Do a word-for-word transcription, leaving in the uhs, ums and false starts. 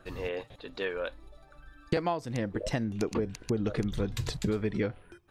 in here to do it. Get Miles in here and pretend that we're we're looking for to do a video.